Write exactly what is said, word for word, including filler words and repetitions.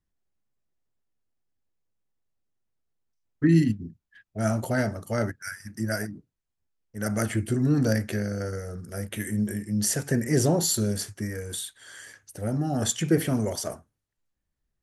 Oui, ouais, incroyable, incroyable. Il a, il a, il a battu tout le monde avec, euh, avec une, une certaine aisance. C'était euh, c'était vraiment stupéfiant de voir ça.